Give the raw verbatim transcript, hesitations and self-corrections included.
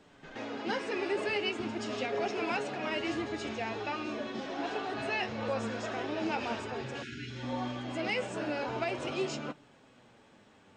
У нас символізує різні почуття. Кожна маска має різні почуття. Там, наприклад, це посмішка, головна маска. За нею ховаються інші.